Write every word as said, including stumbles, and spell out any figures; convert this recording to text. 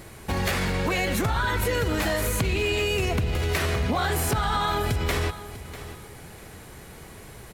We're drawn to the sea. One song.